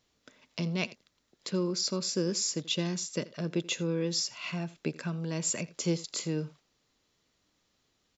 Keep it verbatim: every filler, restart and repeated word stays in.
Anecdotal sources suggest that arbitrators have become less active too.